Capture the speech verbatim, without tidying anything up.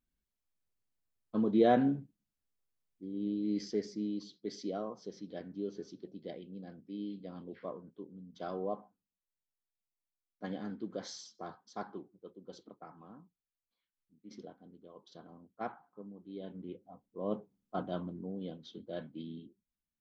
Kemudian di sesi spesial, sesi ganjil, sesi ketiga ini nanti jangan lupa untuk menjawab pertanyaan tugas satu atau tugas pertama. Nanti silakan dijawab secara lengkap, kemudian di-upload pada menu yang sudah di